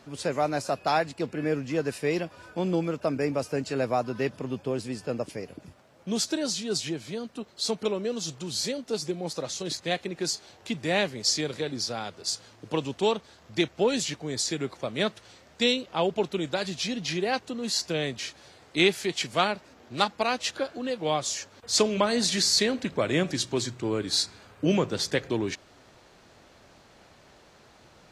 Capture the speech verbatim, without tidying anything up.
Observar nessa tarde, que é o primeiro dia de feira, um número também bastante elevado de produtores visitando a feira. Nos três dias de evento, são pelo menos duzentas demonstrações técnicas que devem ser realizadas. O produtor, depois de conhecer o equipamento, tem a oportunidade de ir direto no estande e efetivar, na prática, o negócio. São mais de cento e quarenta expositores. Uma das tecnologias